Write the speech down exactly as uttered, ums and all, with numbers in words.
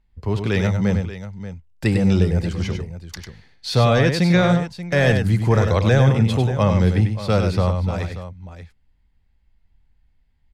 påske længere, men, men det er en længere diskussion. diskussion. Så, så jeg, tænker, jeg tænker, at vi kunne da godt lave en intro om vi, så er det så mig.